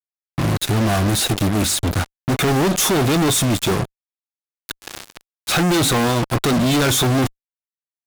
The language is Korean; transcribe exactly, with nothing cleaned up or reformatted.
제가 마음에 새기고 있습니다. 결국은 추억의 모습이죠. 살면서 어떤 이해할 수 없는